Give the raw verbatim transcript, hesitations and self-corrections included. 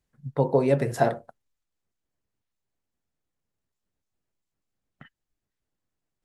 Un poco voy a pensar.